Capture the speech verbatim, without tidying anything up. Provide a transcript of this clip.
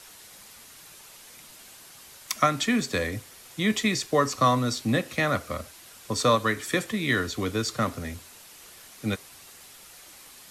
On Tuesday, U T sports columnist Nick Canepa will celebrate fifty years with this company.